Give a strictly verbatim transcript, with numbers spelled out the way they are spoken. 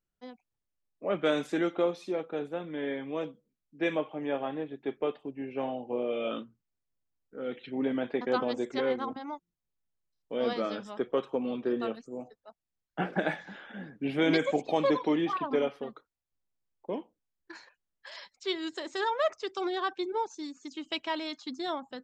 Ouais, ben, c'est le cas aussi à Casa, mais moi, dès ma première année, j'étais pas trop du genre euh, euh, qui voulait À m'intégrer dans des t'investir clubs. énormément. Ouais, Ouais, je ben, vois. c'était pas trop mon Tu délire, tu vois. t'investissais pas. Je Mais venais c'est ce pour qui prendre fait des polices, quitter la la fac. Quoi? Tu, c'est c'est normal que tu t'ennuies rapidement si, si tu fais qu'aller étudier, en fait.